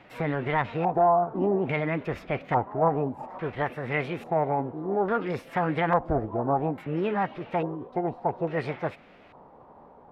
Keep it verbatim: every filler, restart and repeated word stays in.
scenografię do innych elementów spektaklu, więc współpraca z reżyserem, no w ogóle z całą dramaturgią, no więc nie ma tutaj czegoś takiego, że to